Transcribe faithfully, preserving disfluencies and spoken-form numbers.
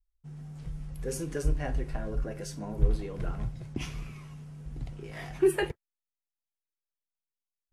Doesn't doesn't Panther kind of look like a small Rosie O'Donnell? Yeah. Who's that?